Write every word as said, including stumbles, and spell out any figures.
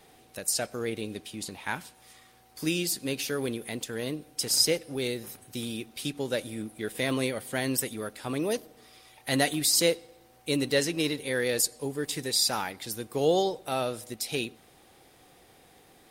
that's separating the pews in half. Please make sure when you enter in to sit with the people that you, your family or friends that you are coming with, and that you sit in the designated areas over to the side, because the goal of the tape